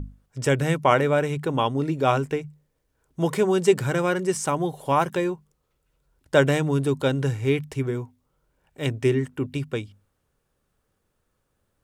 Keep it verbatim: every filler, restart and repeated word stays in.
जॾहिं पाड़े वारे हिक मामूली ॻाल्हि ते मूंखे मुंहिंजे घर वारनि जे साम्हूं ख़ुवारु कयो, तॾहिं मुंहिंजो कंधु हेठि थी वियो ऐं दिलि टुटी पेई।